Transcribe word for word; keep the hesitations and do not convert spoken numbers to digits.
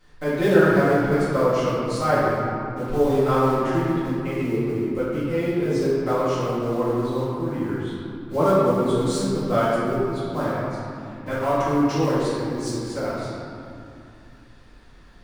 At dinner, having Prince Belshon beside him, Napoleon not only treated him amiably, but behaved as if Belshon were one of his own courtiers, one of those who sympathized with his plans and ought to rejoice in his success.